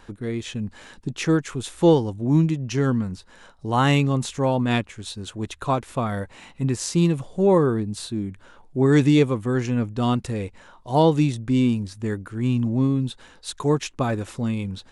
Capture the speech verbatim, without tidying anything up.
The church was full of wounded Germans lying on straw mattresses, which caught fire, and a scene of horror ensued, worthy of a version of Dante. All these beings, their green wounds scorched by the flames,